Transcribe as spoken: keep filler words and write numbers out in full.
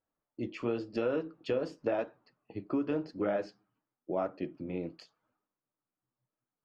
It was ju- just that he couldn't grasp what it meant.